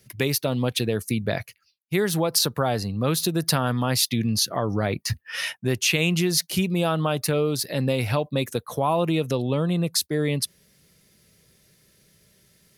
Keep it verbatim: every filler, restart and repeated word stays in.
based on much of their feedback. Here's what's surprising. Most of the time, my students are right. The changes keep me on my toes, and they help make the quality of the learning experience